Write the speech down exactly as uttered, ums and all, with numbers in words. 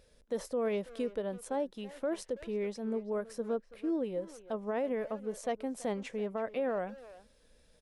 The story of Cupid and Psyche first appears in the works of Apuleius, a writer of the second century of our era.